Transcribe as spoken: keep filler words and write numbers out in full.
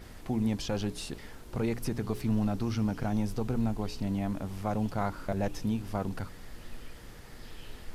wspólnie przeżyć projekcję tego filmu na dużym ekranie z dobrym nagłośnieniem w warunkach letnich, w warunkach